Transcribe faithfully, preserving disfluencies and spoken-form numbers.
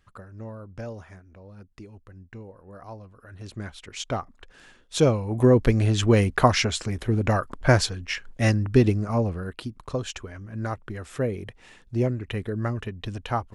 nor bell handle at the open door where Oliver and his master stopped. So, groping his way cautiously through the dark passage, and bidding Oliver keep close to him and not be afraid, the undertaker mounted to the top